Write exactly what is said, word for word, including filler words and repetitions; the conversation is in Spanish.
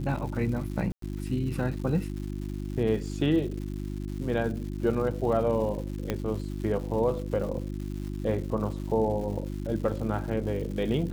Ocarina of Time. ¿Sí sabes cuál es? Eh, sí, mira, yo no he jugado esos videojuegos, pero eh, conozco el personaje de, de Link,